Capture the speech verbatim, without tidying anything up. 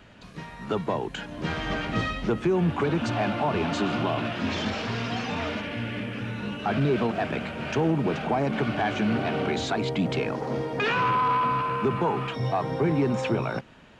The Boat. The film critics and audiences love. A naval epic told with quiet compassion and precise detail. The Boat, a brilliant thriller.